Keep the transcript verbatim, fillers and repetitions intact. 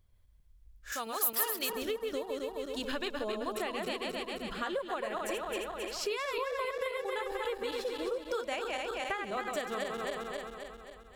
সংস্থার নেতৃত্ব কিভাবে কর্মচারীদের ভালো করা যায় শেয়ার হোল্ডারদের মুনাফাকে বেশি গুরুত্ব দেয় তা লজ্জাজনক।